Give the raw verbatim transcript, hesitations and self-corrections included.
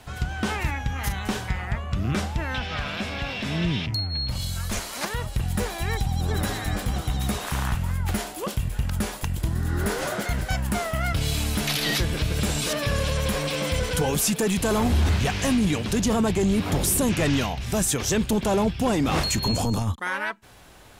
Toi aussi t'as du talent? Il y a un million de dirhams à gagner pour cinq gagnants. Va sur j'aime ton talent point m a. Tu comprendras.